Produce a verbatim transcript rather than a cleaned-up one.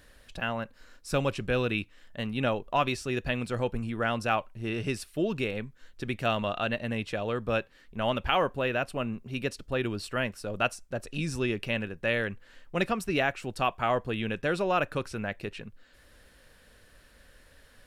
talent, so much ability, and you know, obviously the Penguins are hoping he rounds out his, his full game to become a, an NHLer, but you know, on the power play, that's when he gets to play to his strength, so that's that's easily a candidate there. And when it comes to the actual top power play unit, there's a lot of cooks in that kitchen.